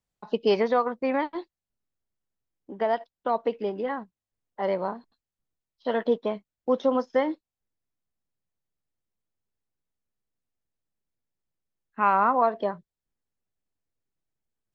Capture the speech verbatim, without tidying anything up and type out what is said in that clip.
काफी तेज है ज्योग्राफी में। गलत टॉपिक ले लिया। अरे वाह। चलो ठीक है, पूछो मुझसे। हाँ और क्या।